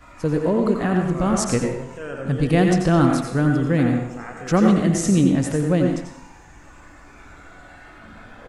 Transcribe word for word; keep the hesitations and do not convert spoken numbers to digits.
So they all got out of the basket and began to dance round the ring, drumming and singing as they went.